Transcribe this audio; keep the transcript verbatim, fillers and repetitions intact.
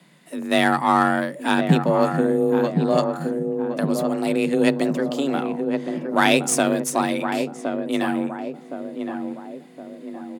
There are uh, people who look, there was one lady who had been through chemo, right? So it's like, you know,